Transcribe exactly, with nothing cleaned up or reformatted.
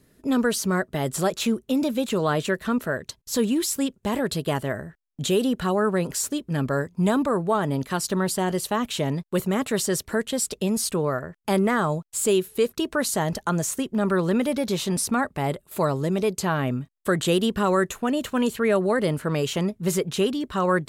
Number Smart Beds let you individualize your comfort so you sleep better together. J D Power ranks Sleep Number number one in customer satisfaction with mattresses purchased in-store. And now, save fifty percent on the Sleep Number Limited Edition Smart Bed for a limited time. For J D Power twenty twenty-three award information, visit j d power